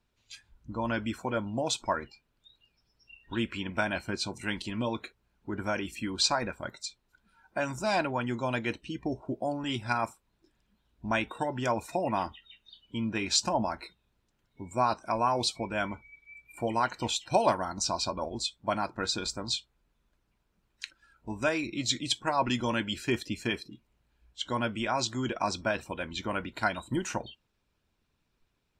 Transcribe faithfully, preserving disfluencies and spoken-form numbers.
gonna be for the most part reaping benefits of drinking milk with very few side effects. And then when you're gonna get people who only have microbial fauna in their stomach that allows for them for lactose tolerance as adults, but not persistence, they it's, it's probably gonna be fifty fifty. It's gonna be as good as bad for them. It's gonna be kind of neutral.